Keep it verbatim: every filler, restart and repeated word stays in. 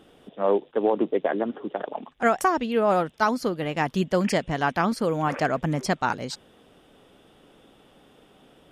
ကျွန်တော်တို့သဘောတူပဲကြလက်မထူကြတော့ပါဘူးအဲ့တော့စပြီးတော့တောင်းဆိုကြတဲ့ကဒီသုံးချက်ပဲလားတောင်းဆိုတော့ကကြတော့ဘယ်နှချက်ပါလဲ